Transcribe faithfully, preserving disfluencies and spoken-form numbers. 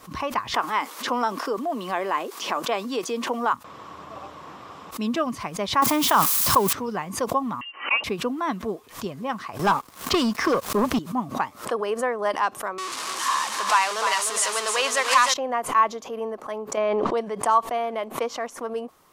拍打上岸，冲浪客慕名而来，挑战夜间冲浪。民众踩在沙滩上，透出蓝色光芒。 水中漫步，点亮海浪，这一刻无比梦幻。The waves are lit up from uh, the bioluminescence. So when the waves are crashing, that's agitating the plankton. When the dolphin and fish are swimming.